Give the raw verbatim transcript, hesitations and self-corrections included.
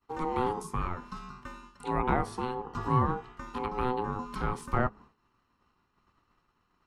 The main cell. Your ocean will, in a manual test,